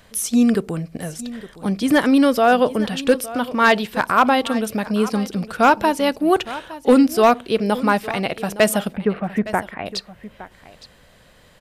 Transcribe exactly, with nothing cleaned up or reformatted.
Cin gebunden ist. Und diese Aminosäure unterstützt nochmal die Verarbeitung des Magnesiums im Körper sehr gut und sorgt eben nochmal für eine etwas bessere Bioverfügbarkeit.